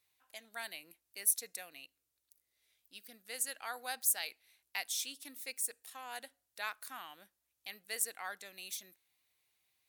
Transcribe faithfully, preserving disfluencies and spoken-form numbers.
and running is to donate. You can visit our website at she can fix it pod dot com and visit our donation.